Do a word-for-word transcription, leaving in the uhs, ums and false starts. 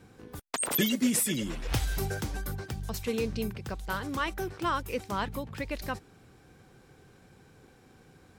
BBC. Australian team के कप्तान Michael Clarke इतवार को क्रिकेट का